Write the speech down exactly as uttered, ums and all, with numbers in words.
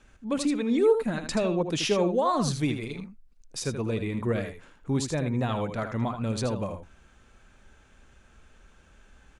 "But even you can't tell what the show was, Vivi," said the lady in gray, who was standing now at Doctor Martineau's elbow.